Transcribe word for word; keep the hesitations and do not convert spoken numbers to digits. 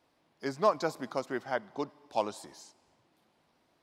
is not just because we've had good policies.